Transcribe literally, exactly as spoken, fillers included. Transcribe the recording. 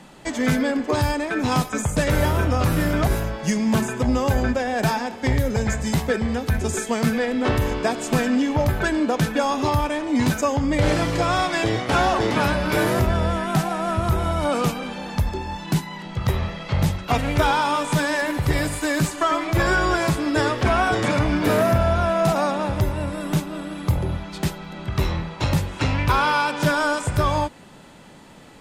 Dreaming, planning how to say I love you. You must have known that I had feelings deep enough to swim in. That's when you opened up your heart and you told me to come in. Oh, my love. A thousand kisses from you is never too much. I just don't.